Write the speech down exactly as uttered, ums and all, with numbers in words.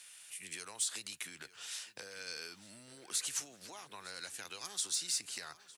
une violence ridicule. Euh, ce qu'il faut voir dans l'affaire de Reims aussi, c'est qu'il y a